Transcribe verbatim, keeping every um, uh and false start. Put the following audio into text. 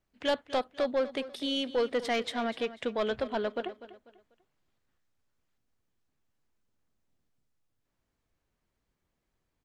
বিপ্লব তত্ত্ব বলতে কি বলতে চাইছো আমাকে একটু বলো তো ভালো করে।